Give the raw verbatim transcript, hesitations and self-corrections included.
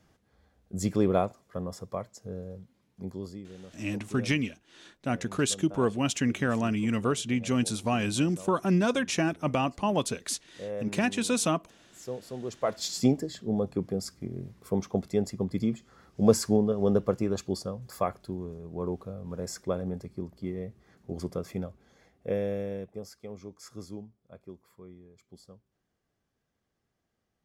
desequilibrado para a nossa parte. And Virginia. Doctor Chris Cooper of Western Carolina University joins us via Zoom for another chat about politics and catches us up. São, são duas partes distintas, uma que eu penso que fomos competentes e competitivos, uma segunda, onde a partir da expulsão, de facto, o Arouca merece claramente aquilo que é o resultado final. Uh, penso que é um jogo que se resume àquilo que foi a expulsão.